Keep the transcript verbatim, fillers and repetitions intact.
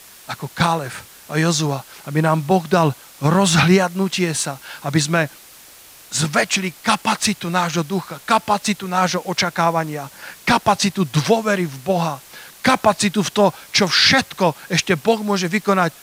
ako Káleb a Jozua, aby nám Boh dal rozhliadnutie sa, aby sme zväčšili kapacitu nášho ducha, kapacitu nášho očakávania, kapacitu dôvery v Boha, kapacitu v to, čo všetko ešte Boh môže vykonať